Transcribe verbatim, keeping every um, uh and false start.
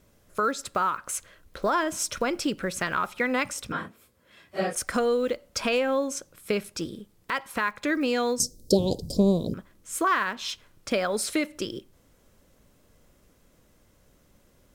first box, plus twenty percent off your next month. That's code tails fifty at factormeals.com slash tails50.